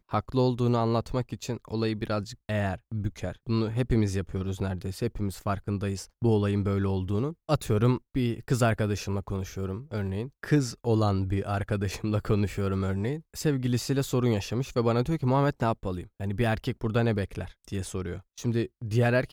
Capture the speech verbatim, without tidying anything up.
haklı olduğunu anlatmak için olayı birazcık eğer, büker. Bunu hepimiz yapıyoruz neredeyse. Hepimiz farkındayız bu olayın böyle olduğunu. Atıyorum bir kız arkadaşımla konuşuyorum örneğin. Kız olan bir arkadaşımla konuşuyorum örneğin. Sevgilisiyle sorun yaşamış ve bana diyor ki Muhammed ne yapmalıyım? Yani bir erkek burada ne bekler diye soruyor. Şimdi diğer erkek